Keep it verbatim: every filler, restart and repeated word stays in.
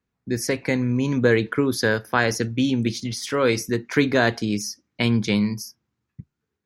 The second Minbari cruiser fires a beam which destroys the "Trigati's" engines.